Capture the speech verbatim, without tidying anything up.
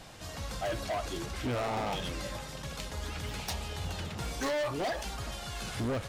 I have caught you. Ah. What? What?